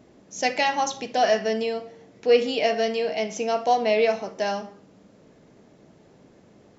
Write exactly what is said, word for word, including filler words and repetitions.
Second Hospital Avenue Puay Hee Avenue and Singapore Marriott Hotel